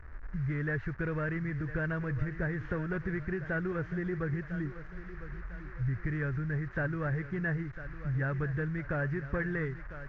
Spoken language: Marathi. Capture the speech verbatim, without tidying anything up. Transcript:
गेल्या शुक्रवारी मी दुकानामध्ये काही सवलत विक्री चालू असलेली बघितली. विक्री अजूनही चालू आहे की नाही याबद्दल मी काळजीत पडले.